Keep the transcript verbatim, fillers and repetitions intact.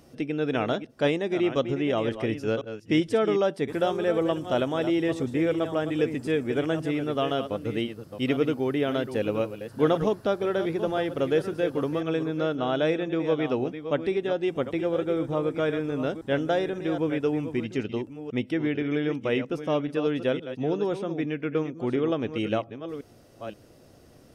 എത്തിക്കുന്നതിനാണ് കൈനകരി പദ്ധതി ആവിഷ്കരിച്ചത്. പീച്ചാടുള്ള ചെക്ക് ഡാമിലെ വെള്ളം തലമാലിയിലെ ശുദ്ധീകരണ പ്ലാന്റിൽ എത്തിച്ച് വിതരണം ചെയ്യുന്നതാണ് പദ്ധതി. ഇരുപത് കോടിയാണ് ചെലവ്. ഗുണഭോക്താക്കളുടെ വിഹിതമായി പ്രദേശത്തെ കുടുംബങ്ങളിൽ നിന്ന് നാലായിരം രൂപ വീതവും പട്ടികജാതി പട്ടികവർഗ വിഭാഗക്കാരിൽ നിന്ന് രണ്ടായിരം രൂപ വീതവും പിരിച്ചെടുത്തു. മിക്ക വീടുകളിലും പൈപ്പ് സ്ഥാപിച്ചതൊഴിച്ചാൽ മൂന്ന് വർഷം പിന്നിട്ടിട്ടും കുടിവെള്ളം എത്തിയില്ല.